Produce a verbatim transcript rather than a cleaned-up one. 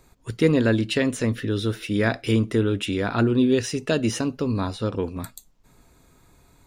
Ottiene la licenza in filosofia e in teologia all'Università di San Tommaso a Roma.